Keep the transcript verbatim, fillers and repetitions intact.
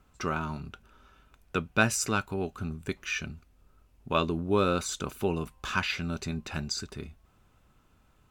drowned. The best lack all conviction, while the worst are full of passionate intensity.